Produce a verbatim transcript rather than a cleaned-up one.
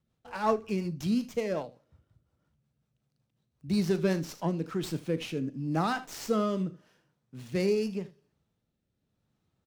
out in detail these events on the crucifixion, not some vague